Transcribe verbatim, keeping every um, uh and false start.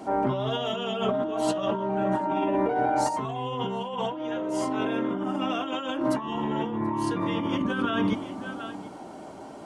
سایه سر من تا سپیده مگی